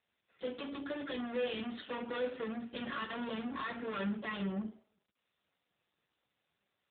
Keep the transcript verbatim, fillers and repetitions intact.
The typical conveyance for persons in Ireland at one time.